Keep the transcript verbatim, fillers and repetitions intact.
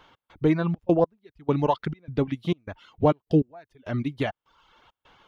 بين المفوضية والمراقبين الدوليين والقوات الأمنية.